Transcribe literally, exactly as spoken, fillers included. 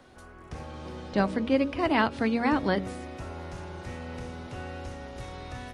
Don't forget a cutout for your outlets.